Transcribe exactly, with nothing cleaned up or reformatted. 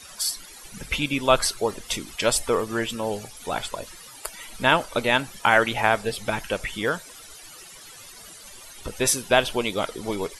the P Deluxe or the two, just the original flashlight. Now, again, I already have this backed up here, but this is that is what you got. What